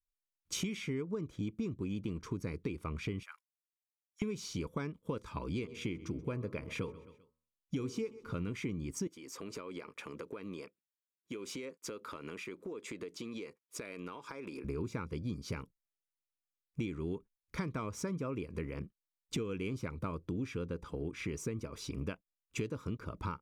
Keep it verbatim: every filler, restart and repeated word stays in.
其实问题并不一定出在对方身上，因为喜欢或讨厌是主观的感受，有些可能是你自己从小养成的观念，有些则可能是过去的经验在脑海里留下的印象。例如，看到三角脸的人，就联想到毒蛇的头是三角形的，觉得很可怕。